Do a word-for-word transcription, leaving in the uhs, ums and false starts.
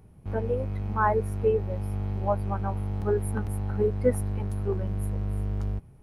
The late Miles Davis was one of Wilson's greatest influences.